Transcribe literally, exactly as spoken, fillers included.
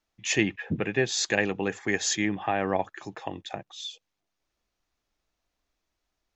cheap, but it is scalable if we assume hierarchical contexts.